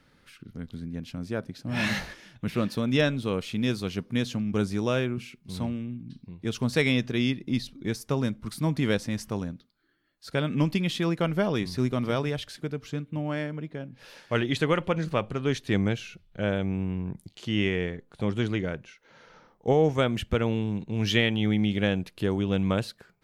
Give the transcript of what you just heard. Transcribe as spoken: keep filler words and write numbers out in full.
os, os indianos são asiáticos também, mas pronto, são indianos, ou chineses, ou japoneses, são brasileiros, uhum. são, uhum. eles conseguem atrair isso, esse talento, porque se não tivessem esse talento, se calhar não tinha Silicon Valley. Silicon Valley acho que cinquenta por cento não é americano. Olha, isto agora pode nos levar para dois temas um, que, é, que estão os dois ligados. Ou vamos para um, um gênio imigrante que é o Elon Musk,